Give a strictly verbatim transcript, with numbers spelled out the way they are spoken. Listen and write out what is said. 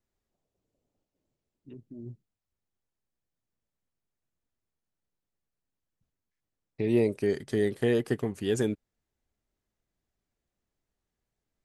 Ujú. Qué bien, qué, qué bien que, que confíes en